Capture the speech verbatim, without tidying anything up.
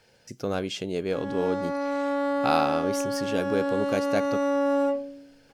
si to navýšenie vie odôvodniť. A myslím si, že ak bude ponúkať takto